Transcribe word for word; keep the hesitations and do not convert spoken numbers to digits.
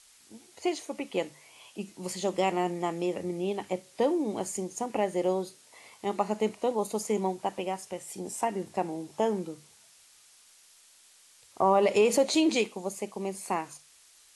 seja se for pequeno, e você jogar na, na mesa da menina, é tão, assim, tão prazeroso, é um passatempo tão gostoso você montar, pegar as pecinhas, sabe, ficar montando. Olha, esse eu te indico você começar.